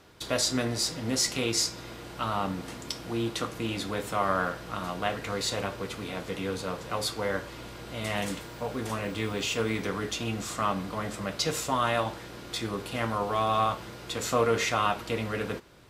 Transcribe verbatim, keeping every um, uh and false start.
Specimens, in this case, um, we took these with our uh, laboratory setup, which we have videos of elsewhere, and what we want to do is show you the routine from going from a TIFF file to a camera raw to Photoshop, getting rid of the